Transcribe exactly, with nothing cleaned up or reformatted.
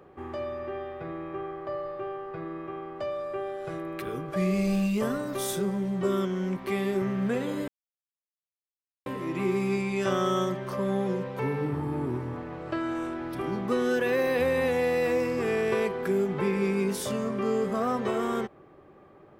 कभी आंसू बन के मेरी आँखों को तू भरे, कभी सुबह